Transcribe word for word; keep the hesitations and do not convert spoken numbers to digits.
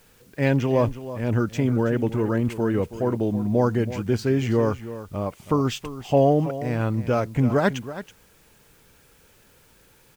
Angela and her team were able to arrange for you a portable mortgage. This is your uh, first home, and uh, congratulations.